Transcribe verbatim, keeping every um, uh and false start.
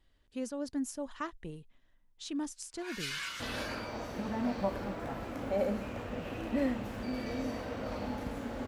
He has always been so happy. She must still be.